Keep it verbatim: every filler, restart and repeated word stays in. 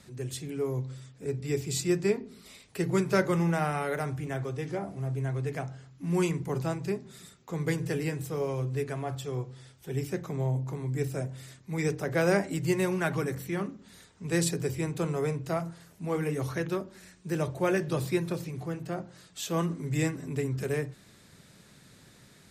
del siglo diecisiete, que cuenta con una gran pinacoteca, una pinacoteca muy importante, con veinte lienzos de Camacho Felices como, como piezas muy destacadas, y tiene una colección de setecientos noventa muebles y objetos, de los cuales doscientos cincuenta son bien de interés